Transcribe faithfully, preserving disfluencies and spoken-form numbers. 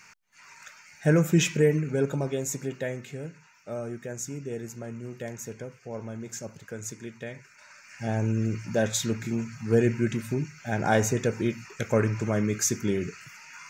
Hello fish friend, welcome again cichlid tank here. Uh, you can see there is my new tank setup for my mixed African cichlid tank, and that's looking very beautiful, and I set up it according to my mixed cichlid.